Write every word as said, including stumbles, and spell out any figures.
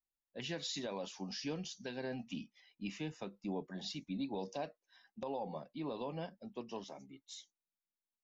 Exercirà les funcions de garantir i fer efectiu el principi d'igualtat de l'home i la dona en tots els àmbits.